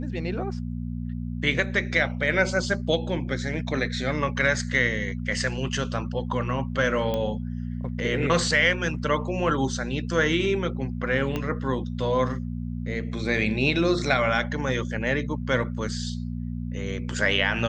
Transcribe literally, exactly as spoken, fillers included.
¿Tienes vinilos? Fíjate que apenas hace poco empecé mi colección, no creas que, que sé mucho tampoco, ¿no? Pero Ok. eh, no sé, me entró como el gusanito ahí, me compré un reproductor eh, pues de vinilos, la verdad que medio genérico, pero pues, eh, pues ahí ando.